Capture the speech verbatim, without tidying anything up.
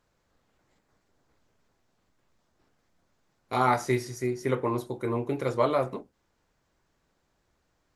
Ah, sí, sí, sí, sí lo conozco, que no encuentras balas, ¿no?